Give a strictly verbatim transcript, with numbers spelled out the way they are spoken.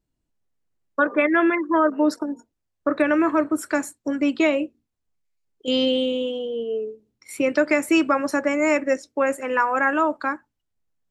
¿Por qué no mejor buscas, por qué no mejor buscas un D J? Y siento que así vamos a tener después en la hora loca